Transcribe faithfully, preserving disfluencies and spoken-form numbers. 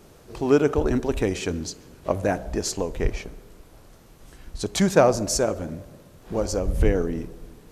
political implications of that dislocation. So two thousand seven was a very